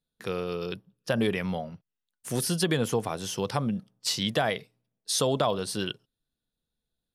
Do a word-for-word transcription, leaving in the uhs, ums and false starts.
个战略联盟，福斯这边的说法是说，他们期待收到的是